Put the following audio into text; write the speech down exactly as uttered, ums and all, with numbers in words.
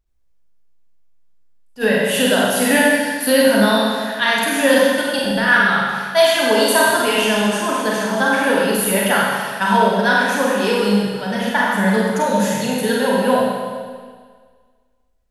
对，是的，其实所以可能，哎，就是争议很大嘛。但是我印象特别深，我硕士的时候，当时有一个学长，然后我们当时硕士也有一个女科，但是大部分人都不重视，因为觉得没有用。